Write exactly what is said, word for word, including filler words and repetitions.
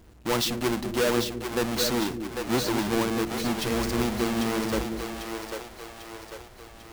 Once you get it together, let me see it. This is going to make a few changes, anything changes.